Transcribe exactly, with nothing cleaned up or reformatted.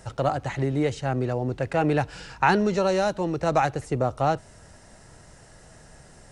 قراءة تحليلية شاملة ومتكاملة عن مجريات ومتابعة السباقات.